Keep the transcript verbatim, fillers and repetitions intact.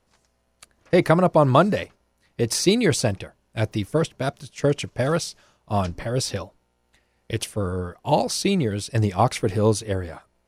Hey, coming up on Monday, it's Senior Center at the First Baptist Church of Paris on Paris Hill. It's for all seniors in the Oxford Hills area.